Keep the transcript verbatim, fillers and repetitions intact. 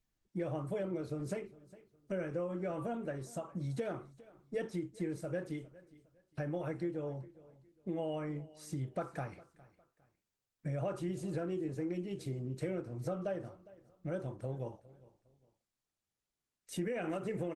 約翰福音嘅信息，佢嚟到約翰福音第十二章一節至十一節，題目係叫做愛是不計。未開始思想呢段聖經之前，請我同心低頭，我一同禱告。慈悲人我天父，